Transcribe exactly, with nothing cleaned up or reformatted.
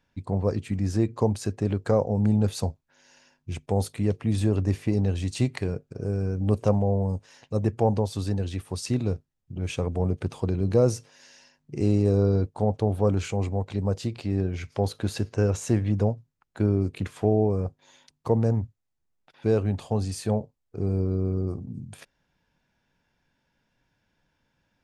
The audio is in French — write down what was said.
et qu'on va utiliser comme c'était le cas en mille neuf cents. Je pense qu'il y a plusieurs défis énergétiques, euh, notamment la dépendance aux énergies fossiles, le charbon, le pétrole et le gaz. Et euh, quand on voit le changement climatique, et je pense que c'est assez évident que, qu'il faut euh, quand même faire une transition euh,